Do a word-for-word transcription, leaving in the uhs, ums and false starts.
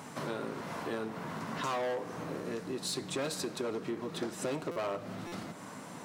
uh, and how it, it's suggested to other people to think about